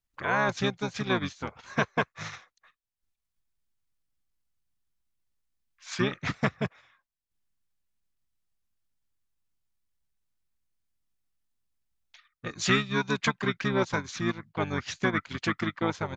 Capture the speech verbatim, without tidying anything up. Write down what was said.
Ah, Oh, sí, sí, un entonces sí poco lo he lo visto. recuerdo. Sí, Sí, eh, sí, sí, yo no de no hecho no creí creí que que iba ibas a tan decir, cuando como dijiste tipo de de cliché, creí que ibas a